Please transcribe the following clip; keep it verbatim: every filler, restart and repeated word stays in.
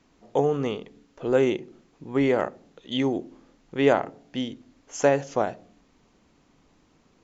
Only play where you will be satisfied.